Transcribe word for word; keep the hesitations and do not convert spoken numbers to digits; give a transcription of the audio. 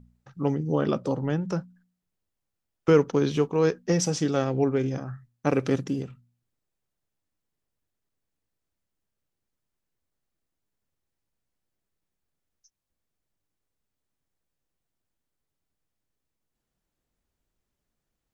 lo mismo de la tormenta, pero pues yo creo que esa sí la volvería a repetir.